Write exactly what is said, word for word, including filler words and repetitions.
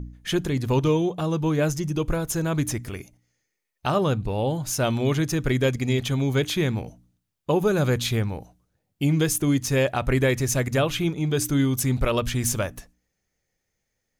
šetriť vodou alebo jazdiť do práce na bicykli. Alebo sa môžete pridať k niečomu väčšiemu. Oveľa väčšiemu. Investujte a pridajte sa k ďalším investujúcim pre lepší svet.